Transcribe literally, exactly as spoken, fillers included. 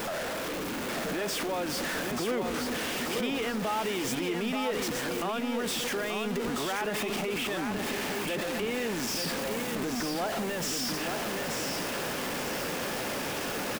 This was Gloop. He embodies the immediate, unrestrained gratification that is the gluttonous